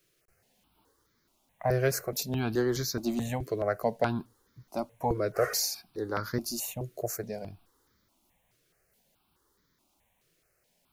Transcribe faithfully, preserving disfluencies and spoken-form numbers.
Ayres continue à diriger sa division pendant la campagne d'Appomattox et la reddition confédérée.